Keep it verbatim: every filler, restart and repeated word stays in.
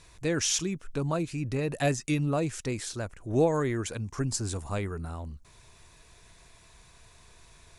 There sleep the mighty dead as in life they slept, warriors and princes of high renown.